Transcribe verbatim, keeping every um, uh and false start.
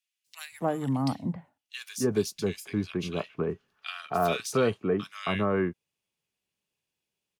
blow your mind. Yeah, there's, yeah, there's, there's two, there's two things, actually. Uh, uh, firstly, I know